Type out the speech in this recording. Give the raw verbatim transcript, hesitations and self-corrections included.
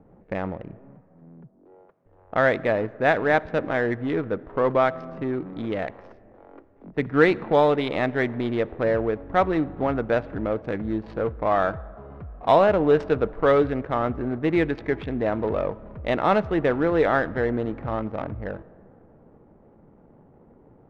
family. Alright guys, that wraps up my review of the ProBox two E X. It's a great quality Android media player with probably one of the best remotes I've used so far. I'll add a list of the pros and cons in the video description down below, and honestly there really aren't very many cons on here.